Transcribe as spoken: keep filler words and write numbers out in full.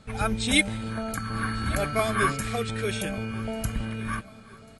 I'm cheap, and I found this couch cushion.